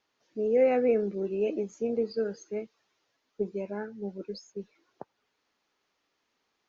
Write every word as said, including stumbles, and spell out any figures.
Niyo yabimburiye izindi zose kugera mu Burusiya.